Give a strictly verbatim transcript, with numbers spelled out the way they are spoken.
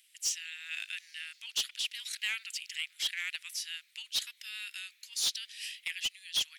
met uh, een uh, boodschappenspel gedaan dat iedereen moest raden wat uh, boodschappen uh, kosten. Er is nu een soort